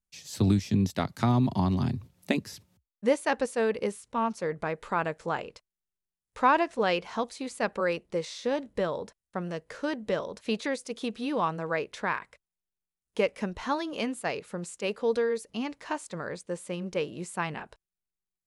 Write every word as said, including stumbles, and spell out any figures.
solutions dot com online. Thanks. This episode is sponsored by Product Light. Product Light helps you separate the should build from the could build features to keep you on the right track. Get compelling insight from stakeholders and customers the same day you sign up.